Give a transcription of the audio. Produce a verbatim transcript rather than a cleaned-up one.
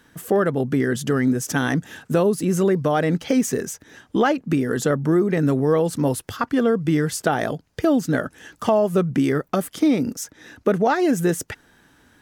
affordable beers during this time, those easily bought in cases. Light beers are brewed in the world's most popular beer style, Pilsner, called the beer of kings. But why is this